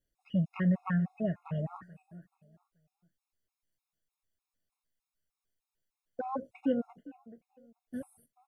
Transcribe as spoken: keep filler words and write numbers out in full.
เห็นการทางเสียไปแล้วก็พิมพ์